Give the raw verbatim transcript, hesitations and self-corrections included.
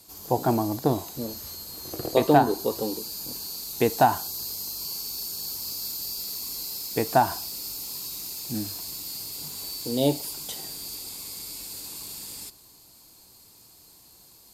볶아먹을 tuh. Hmm. Potong tuh, potong tuh. Peta. Peta. Hmm. Next.